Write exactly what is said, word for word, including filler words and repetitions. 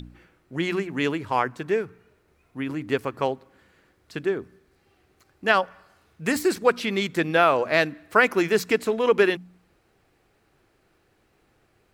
Really, really hard to do. Really difficult to do. Now, this is what you need to know, and frankly, this gets a little bit in